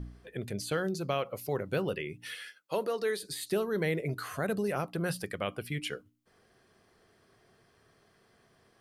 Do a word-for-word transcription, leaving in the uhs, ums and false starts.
and concerns about affordability, homebuilders still remain incredibly optimistic about the future.